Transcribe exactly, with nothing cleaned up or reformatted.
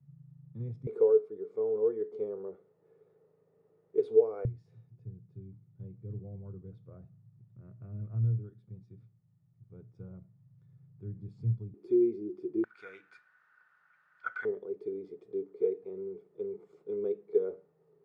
an S D card for your phone or your camera, it's wise to, to hey, go to Walmart or Best Buy. Uh, I, I know they're expensive, but uh, they're just simply too easy to duplicate. Apparently too easy to duplicate and and, and make uh,